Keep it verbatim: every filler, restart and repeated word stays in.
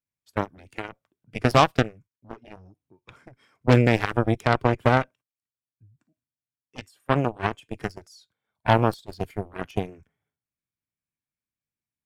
start recap, because often, you know, when they have a recap like that, it's fun to watch because it's almost as if you're watching